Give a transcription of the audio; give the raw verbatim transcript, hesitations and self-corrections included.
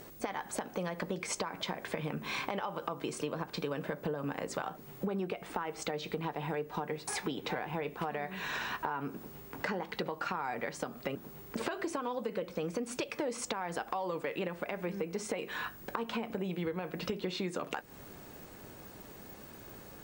set up something like a big star chart for him, and ob obviously we'll have to do one for Paloma as well. When you get five stars, you can have a Harry Potter suite or a Harry Potter um, collectible card or something. Focus on all the good things and stick those stars up all over it, you know, for everything. Mm. Just say, I can't believe you remembered to take your shoes off.